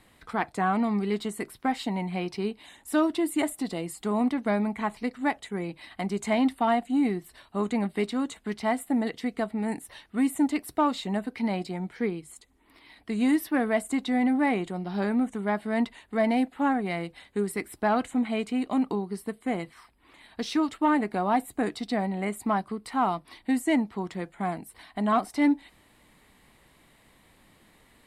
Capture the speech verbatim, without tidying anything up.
Cracked down on religious expression in Haiti, soldiers yesterday stormed a Roman Catholic rectory and detained five youths, holding a vigil to protest the military government's recent expulsion of a Canadian priest. The youths were arrested during a raid on the home of the Reverend René Poirier, who was expelled from Haiti on August the fifth. A short while ago I spoke to journalist Michael Tarr, who's in Port-au-Prince, and asked him